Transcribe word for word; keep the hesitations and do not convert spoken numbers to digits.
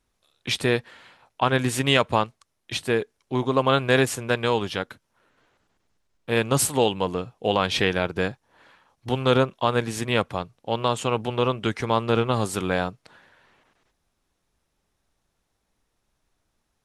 işte analizini yapan, işte uygulamanın neresinde ne olacak, e, nasıl olmalı olan şeylerde bunların analizini yapan, ondan sonra bunların dokümanlarını hazırlayan,